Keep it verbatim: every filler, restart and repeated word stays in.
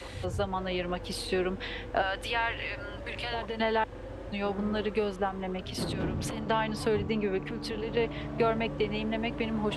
zaman ayırmak istiyorum. Eee, diğer, emm, ülkelerde neler oluyor bunları gözlemlemek istiyorum. Senin de aynı söylediğin gibi kültürleri görmek, deneyimlemek benim hoş